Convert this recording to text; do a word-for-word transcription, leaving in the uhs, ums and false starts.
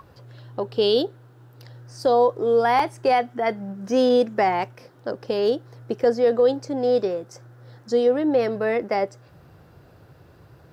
Okay, so let's get that did back, okay, because you're going to need it. Do you remember that